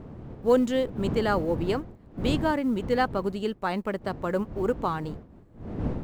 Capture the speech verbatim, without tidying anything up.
ஒன்று மிதிலா ஓவியம், பீகாரின் மிதிலா பகுதியில் பயன்படுத்தப்படும் ஒரு பாணி.